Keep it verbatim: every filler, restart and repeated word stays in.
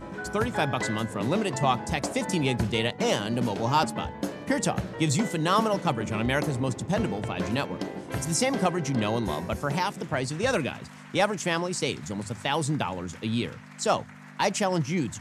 It's thirty-five bucks a month for unlimited talk, text, fifteen gigs of data, and a mobile hotspot. Pure Talk gives you phenomenal coverage on America's most dependable five G network. It's the same coverage you know and love, but for half the price of the other guys. The average family saves almost one thousand dollars a year. So, I challenge you to